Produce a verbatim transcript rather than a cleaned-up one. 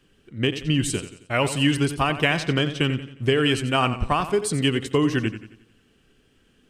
Mitch Musin. I also use this podcast to mention various nonprofits and give exposure to